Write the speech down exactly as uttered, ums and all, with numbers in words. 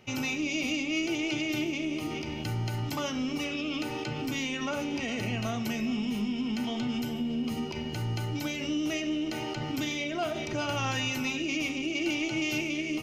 മണ്ണിൽ വിളങ്ങണമെന്നും മിണ്ണിൻ വിളക്കായി നീ